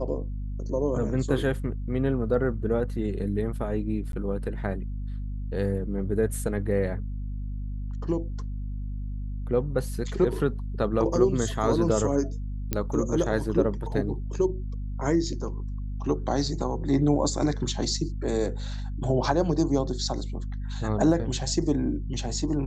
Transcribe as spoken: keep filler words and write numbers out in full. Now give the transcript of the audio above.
طبعا اطلالها طب يعني انت سوري. شايف م- مين المدرب دلوقتي اللي ينفع يجي في الوقت الحالي، آه، من بداية السنة الجاية يعني؟ كلوب. كلوب؟ بس ك- كلوب افرض، طب لو او كلوب الونسو مش او عاوز الونسو يدرب، عادي. لو كلوب لا مش لا، هو عايز كلوب يدرب تاني؟ هو كلوب عايز يدرب. كلوب عايز يدرب لانه هو اصلا قال لك مش هيسيب، آه، هو حاليا مدير رياضي في سالزبورج. اه انا قال لك فاهم. مش هيسيب ال... مش هيسيب